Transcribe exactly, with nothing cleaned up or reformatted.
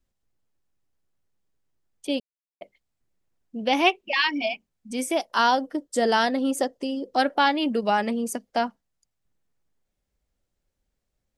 ठीक। वह क्या है जिसे आग जला नहीं सकती और पानी डुबा नहीं सकता?